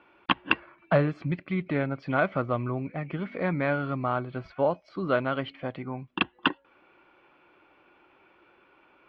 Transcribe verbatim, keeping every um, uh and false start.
Als Mitglied der Nationalversammlung ergriff er mehrere Male das Wort zu seiner Rechtfertigung.